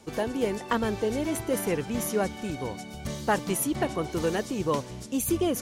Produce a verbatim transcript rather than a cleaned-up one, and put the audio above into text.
también a mantener este servicio activo. Participa con tu donativo y sigue